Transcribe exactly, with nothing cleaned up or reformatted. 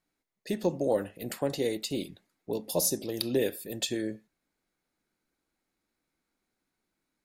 People born in twenty eighteen will possibly live into